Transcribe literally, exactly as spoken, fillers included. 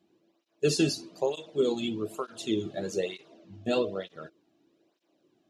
This is colloquially referred to as a bell ringer.